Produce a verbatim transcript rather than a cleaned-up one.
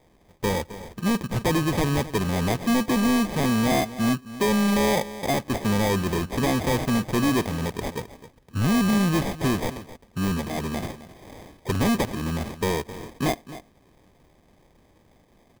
と、よく語り草になっているのは、松本潤さんが日本のアーティストのライブで一番最初に取り入れたものとして、ムービングステージというのがあります。これ何かと言いますと、まあ、